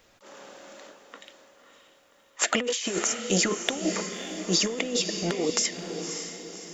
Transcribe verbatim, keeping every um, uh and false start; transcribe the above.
включить ютуб юрий дудь